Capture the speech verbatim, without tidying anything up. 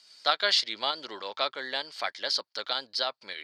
ताका श्रीमान रुडोका कडल्यान फाटल्या सप्तकांत जाप मेळ्ळी.